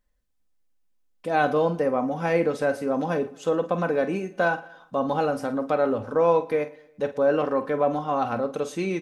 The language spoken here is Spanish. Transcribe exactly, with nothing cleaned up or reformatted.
¿Que a dónde vamos a ir? O sea, si vamos a ir solo para Margarita, vamos a lanzarnos para Los Roques, después de Los Roques vamos a bajar a otro sitio.